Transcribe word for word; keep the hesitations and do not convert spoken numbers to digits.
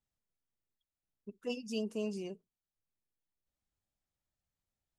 Entendi, entendi.